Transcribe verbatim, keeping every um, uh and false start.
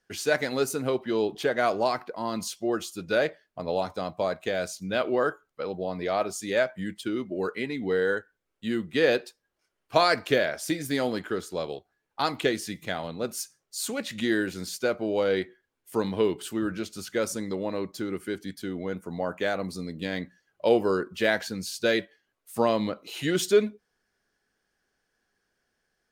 your second listen, hope you'll check out Locked On Sports today on the Locked On Podcast Network, available on the Odyssey app, YouTube, or anywhere you get podcasts. He's the only Chris Level. I'm Casey Cowan. Let's switch gears and step away from hoops. We were just discussing the one oh two to fifty-two win for Mark Adams and the gang over Jackson State. From Houston,